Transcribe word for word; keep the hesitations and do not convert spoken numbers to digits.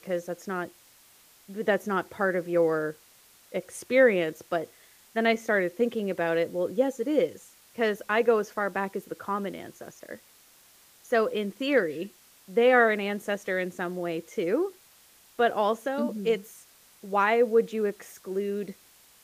because that's not, that's not part of your experience. But then I started thinking about it. Well, yes, it is, because I go as far back as the common ancestor. So in theory, they are an ancestor in some way too, but also mm-hmm. it's, why would you exclude